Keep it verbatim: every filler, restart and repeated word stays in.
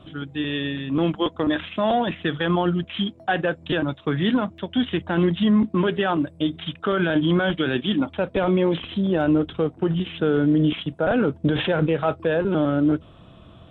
des nombreux commerçants et c'est vraiment l'outil adapté à notre ville. Surtout, c'est un outil moderne et qui colle à l'image de la ville. Ça permet aussi à notre police municipale de faire des rappels, notamment